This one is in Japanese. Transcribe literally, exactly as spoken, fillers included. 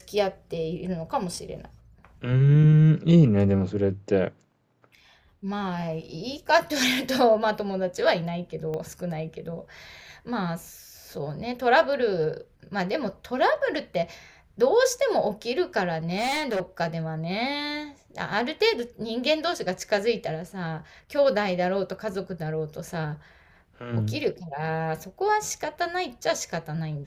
付き合っているのかもしれない。うーん、いいね、でもそれって。まあ、いいかって言われると、まあ友達はいないけど、少ないけど、まあそうね、トラブル、まあでもトラブルってどうしても起きるからね、どっかではね。あある程度人間同士が近づいたらさ、兄弟だろうと家族だろうとさ、う起きん。るから、そこは仕方ないっちゃ仕方ないん